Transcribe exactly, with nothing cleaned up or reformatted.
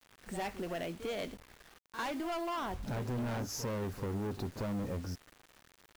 exactly what I did. I do a lot. I do not say for you to tell me exactly